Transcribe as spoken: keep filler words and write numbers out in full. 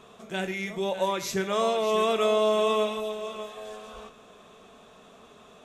غریب و آشنا را